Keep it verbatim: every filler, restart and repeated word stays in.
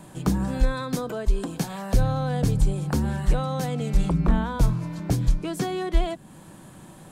Now I'm nobody. You're everything. You're enemy now. You say you did.